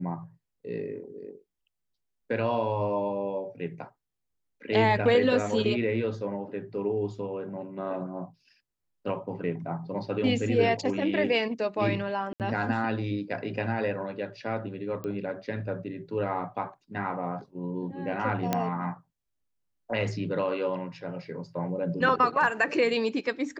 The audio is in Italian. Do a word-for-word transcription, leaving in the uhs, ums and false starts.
ma eh, però fredda, Eh, fredda, quello fredda da sì. morire. Io sono freddoloso e non eh, troppo fredda. Sono stato in un Sì, sì, periodo eh, in c'è sempre cui vento poi in i, i Olanda. canali, i ca- i canali erano ghiacciati, mi ricordo che la gente addirittura pattinava su- sui Ah, che canali, bello. ma eh sì, però io non ce la facevo, stavo morendo di No, ma freddo. guarda, credimi, ti capisco